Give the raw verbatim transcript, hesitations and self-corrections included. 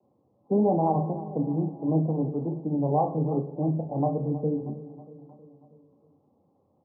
String analysis can be instrumental in predicting the likelihood of cancer and other diseases.